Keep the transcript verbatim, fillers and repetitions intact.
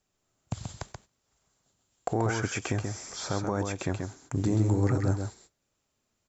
кошечки собачки день города